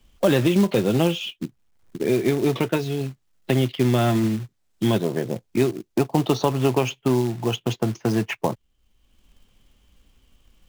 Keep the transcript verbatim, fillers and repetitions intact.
Olha, diz-me uma coisa, nós, eu, eu, eu, por acaso tenho aqui uma, uma dúvida. Eu, eu como tu sabes, eu gosto, gosto bastante de fazer desporto.